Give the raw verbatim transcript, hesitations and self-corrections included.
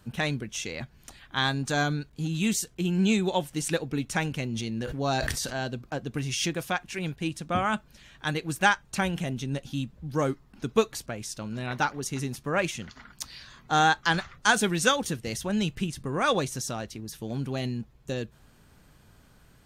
in Cambridgeshire. And um, he used he knew of this little blue tank engine that worked uh, the, at the British Sugar Factory in Peterborough, and it was that tank engine that he wrote the books based on. Now, that was his inspiration. Uh, and as a result of this, when the Peterborough Railway Society was formed, when the